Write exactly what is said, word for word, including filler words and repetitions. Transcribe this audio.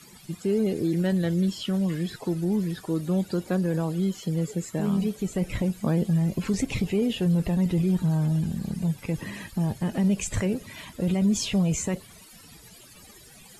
Tu sais, ils mènent la mission jusqu'au bout, jusqu'au don total de leur vie si nécessaire. Une vie qui est sacrée. Oui. Vous écrivez, je me permets de lire un, donc, un, un extrait, « La mission est sacrée.